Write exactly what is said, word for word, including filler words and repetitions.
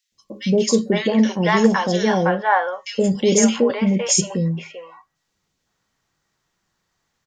Ve que su plan había fallado, se enfurece muchísimo.